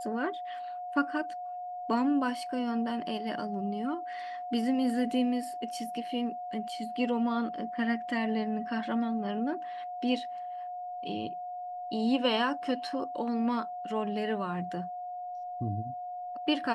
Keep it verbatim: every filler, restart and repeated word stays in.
kastı var. Fakat bambaşka yönden ele alınıyor. Bizim izlediğimiz çizgi film, çizgi roman karakterlerinin, kahramanlarının bir e, iyi veya kötü olma rolleri vardı. Hı hı. Birkaç